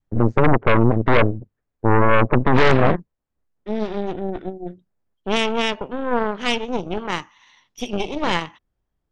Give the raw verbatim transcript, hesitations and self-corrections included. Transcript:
mình sẽ một cái nhận tiền từ công ty game đấy. Ừ, ừ, ừ, ừ. Nghe nghe cũng hay đấy nhỉ, nhưng mà chị nghĩ là